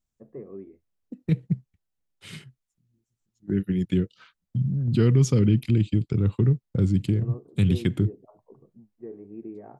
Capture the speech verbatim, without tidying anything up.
Ya te odié. Definitivo. Yo no sabría qué elegir, te lo juro. Así que Yo no, yo, elige tú. yo tampoco. Yo elegiría